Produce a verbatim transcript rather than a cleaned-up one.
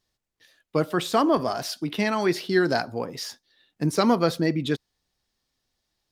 But for some of us, we can't always hear that voice. And some of us maybe just